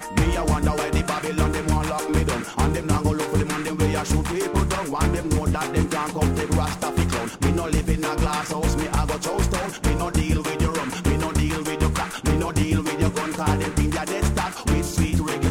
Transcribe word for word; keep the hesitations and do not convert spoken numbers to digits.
Me I wonder why the Babylon them want lock me down. And them now go look for the man them way I shoot people down. And them know that them can't come take Rasta fi clown. Me no live in a glass house, me I go chouse town. Me no deal with your rum, me no deal with your crack, me no deal with your gun. Cause them think they're dead stock with sweet reggae.